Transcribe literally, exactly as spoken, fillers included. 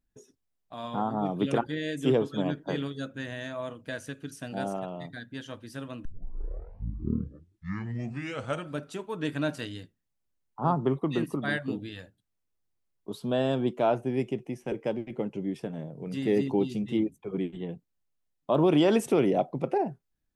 और हाँ हाँ, वो लड़के जो विक्रांत है उसमें ट्वेल्व में फेल एक्टर। हो जाते हैं और कैसे फिर संघर्ष करके एक हाँ आईपीएस ऑफिसर बनते हैं। ये मूवी हर बच्चों को देखना चाहिए। वो हाँ, बिल्कुल बिल्कुल इंस्पायर्ड बिल्कुल। मूवी है। उसमें विकास दिव्य कीर्ति सर का भी कंट्रीब्यूशन है, जी उनके जी जी कोचिंग जी। की स्टोरी है। और वो रियल स्टोरी है, आपको पता है।